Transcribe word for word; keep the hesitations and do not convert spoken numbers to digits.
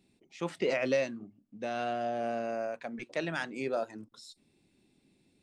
شفت اعلانه ده. كان بيتكلم عن ايه بقى؟ كان قصة